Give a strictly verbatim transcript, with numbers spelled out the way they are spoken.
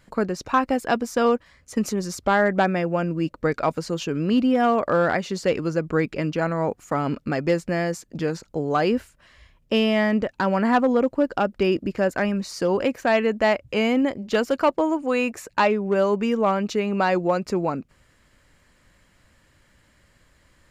record this podcast episode since it was inspired by my one week break off of social media, or I should say it was a break in general from my business, just life. And I want to have a little quick update because I am so excited that in just a couple of weeks, I will be launching my one-to-one.